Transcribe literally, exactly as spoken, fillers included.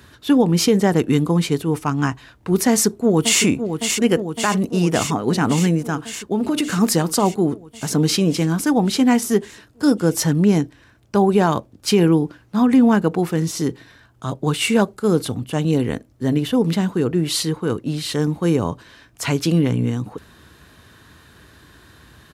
所以我们现在的员工协助方案不再是过去那个单一的哈。我想龙生你知道，我们过去可能只要照顾什么心理健康，所以我们现在是各个层面都要介入。然后另外一个部分是呃，我需要各种专业人人力，所以我们现在会有律师，会有医生，会有财经人员。